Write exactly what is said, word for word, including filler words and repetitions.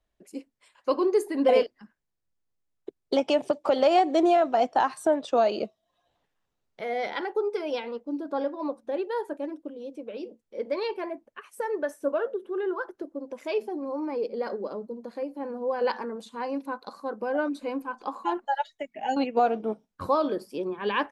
فكنت السندريلا. لكن في الكلية الدنيا بقت أحسن شوية. آه، انا كنت يعني كنت طالبة مغتربة، فكانت كليتي بعيد، الدنيا كانت احسن، بس برضو طول الوقت كنت خايفة ان هم يقلقوا، او كنت خايفة ان هو لا انا مش هينفع اتأخر بره، مش هينفع اتأخر راحتك قوي برضو. خالص، يعني على العكس